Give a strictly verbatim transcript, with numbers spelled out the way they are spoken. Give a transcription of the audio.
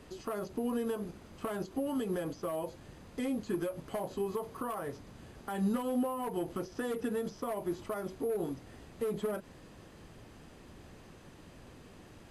transforming them, transforming themselves into the apostles of Christ. And no marvel, for Satan himself is transformed into an